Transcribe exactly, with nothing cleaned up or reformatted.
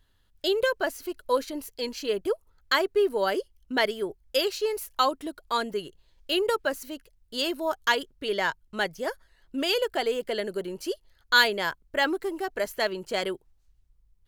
Indo Pacific oceans initiative ఐపిఓఐ మరియు Asians outlook on the Indo Pacific ఎఓఐపిల మధ్య మేలు కలయికలను గురించి ఆయన ప్రముఖంగా ప్రస్తావించారు.